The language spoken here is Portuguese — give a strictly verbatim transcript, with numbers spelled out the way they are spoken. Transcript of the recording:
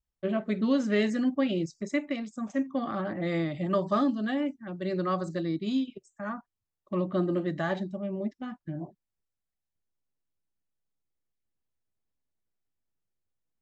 Eu já fui duas vezes e não conheço, porque sempre tem, eles estão sempre com- ah, é, renovando, né? Abrindo novas galerias, tá? Colocando novidade, então é muito bacana.